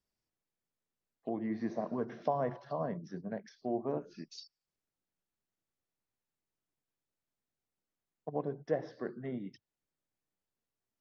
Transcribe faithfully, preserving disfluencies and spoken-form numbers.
Paul uses that word five times in the next four verses. What a desperate need